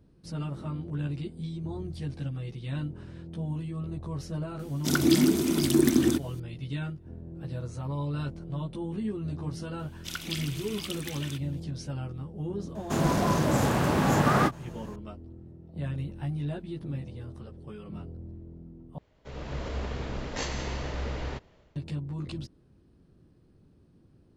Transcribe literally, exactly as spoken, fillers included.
Salar ham ularga iymon keltirmaydigan, to'g'ri yo'lni ko'rsalar, uni olmaydigan, agar zalolat, noto'g'ri yo'lni ko'rsalar, uni yo'l qilib oladigan kimsalarni o'z olamimga yuborurman. Ya'ni anglab yetmaydigan qilib qo'yurman. Takabbur kimsa